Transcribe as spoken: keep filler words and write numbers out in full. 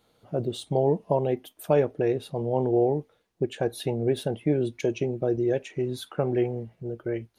had a small, ornate fireplace on one wall, which had seen recent use judging by the ashes crumbling in the grate.